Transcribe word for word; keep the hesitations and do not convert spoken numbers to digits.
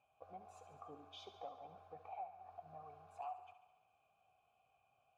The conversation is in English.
Equipments include shipbuilding, repair, and marine salvage.